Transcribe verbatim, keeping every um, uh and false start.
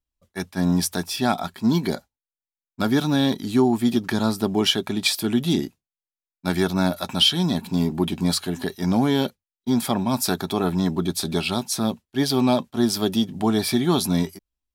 Это не статья, а книга. Наверное, ее увидит гораздо большее количество людей. Наверное, отношение к ней будет несколько иное, и информация, которая в ней будет содержаться, призвана производить более серьезные